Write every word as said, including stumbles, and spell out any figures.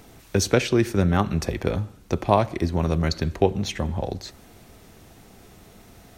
Especially for the mountain tapir, the park is one of the most important strongholds.